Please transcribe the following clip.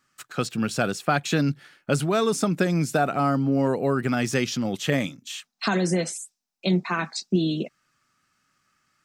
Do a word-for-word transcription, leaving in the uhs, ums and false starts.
customer satisfaction, as well as some things that are more organizational change. How does this impact the